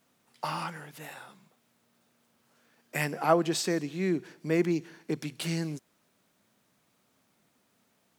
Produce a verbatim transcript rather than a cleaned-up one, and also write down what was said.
Honor them. And I would just say to you, maybe it begins